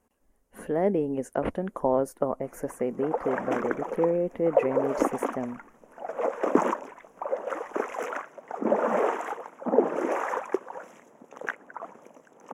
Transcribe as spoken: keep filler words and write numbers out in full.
Flooding is often caused or exacerbated by the deteriorated drainage system.